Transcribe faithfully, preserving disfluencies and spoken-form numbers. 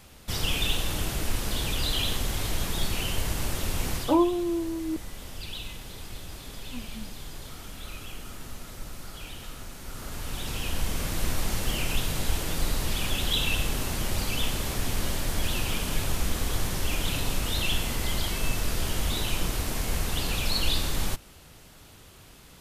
おー。